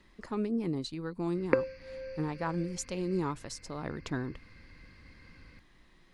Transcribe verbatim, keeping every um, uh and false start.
coming in as you were going out, and I got him to stay in the office till I returned.